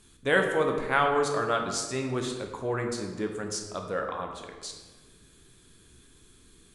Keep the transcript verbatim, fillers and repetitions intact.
Therefore, the powers are not distinguished according to the difference of their objects.